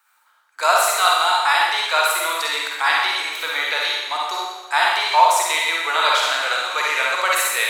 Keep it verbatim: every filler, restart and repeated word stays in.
ಗಾರ್ಸಿನಾಲ್ನ aunty carcinogenic, aunty inflammatory ಮತ್ತು aunty oxidative ಗುಣಲಕ್ಷಣಗಳನ್ನು ಬಹಿರಂಗಪಡಿಸಿದೆ.